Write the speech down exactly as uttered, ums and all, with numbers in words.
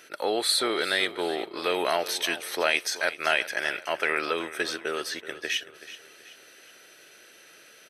Also enable low-altitude flights at night and in other low-visibility conditions.